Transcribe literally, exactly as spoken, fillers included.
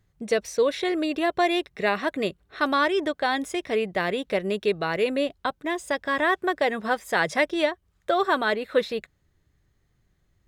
जब social media पर एक ग्राहक ने हमारी दुकान से खरीदारी करने के बारे में अपना सकारात्मक अनुभव साझा किया तो हमारी खुशी